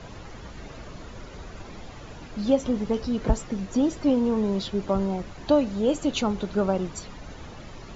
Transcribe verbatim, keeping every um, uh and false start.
Если ты такие простые действия не умеешь выполнять, то есть о чем тут говорить.